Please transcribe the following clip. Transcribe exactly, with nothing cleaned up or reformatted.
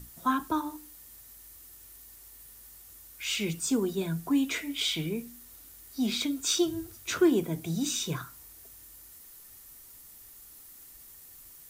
花苞是旧雁归春时一声清脆的笛响。